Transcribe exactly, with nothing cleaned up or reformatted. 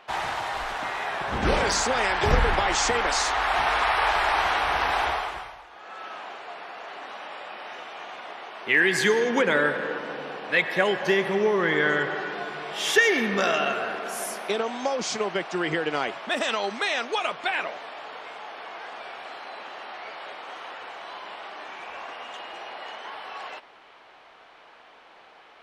What a slam delivered by Sheamus. Here is your winner, the Celtic Warrior, Sheamus. An emotional victory here tonight. Man, oh man, what a battle.